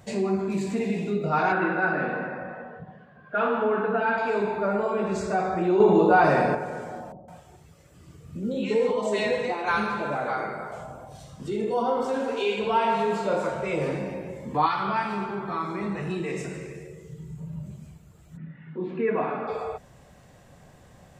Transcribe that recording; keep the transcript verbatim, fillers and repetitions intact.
Volt की स्थिर विद्युत धारा देता है। कम वोल्टता के उपकरणों में जिसका प्रयोग होता है, ये दो सेल के क्रांतिक पदार्थ जिनको हम सिर्फ एक बार यूज कर सकते हैं, बार बार इनको काम में नहीं ले सकते। उसके बाद